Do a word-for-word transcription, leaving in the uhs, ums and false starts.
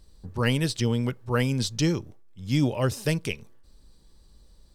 Brain is doing what brains do. You are thinking.